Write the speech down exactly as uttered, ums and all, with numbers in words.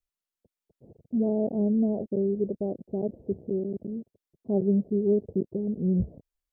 While I'm not worried about job security, having fewer people means